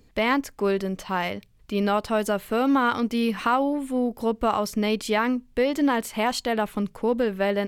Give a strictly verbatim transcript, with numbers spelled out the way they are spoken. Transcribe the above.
Bernd Guldenthal. Die Nordhäuser Firma und die Haowu-Gruppe aus Zhejiang bilden als Hersteller von Kurbelwellen